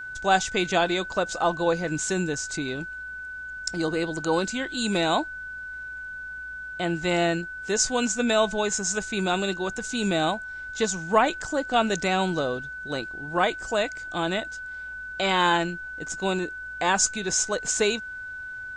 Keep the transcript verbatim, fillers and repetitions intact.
Splash Page audio clips, I'll go ahead and send this to you. You'll be able to go into your email, and then this one's the male voice, this is the female. I'm going to go with the female. Just right-click on the download link. Right-click on it, and it's going to ask you to save